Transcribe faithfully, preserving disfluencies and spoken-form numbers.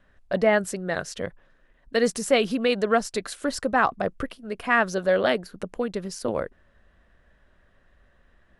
a dancing master. That is to say, he made the rustics frisk about by pricking the calves of their legs with the point of his sword.